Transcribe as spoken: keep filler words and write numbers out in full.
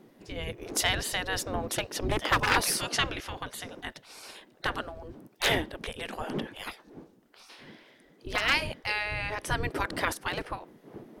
i talesætte sådan nogle ting, som lidt har også for eksempel i forhold til, at der var nogen, der blev lidt rørte. Ja. Jeg øh, har taget min podcastbrille på,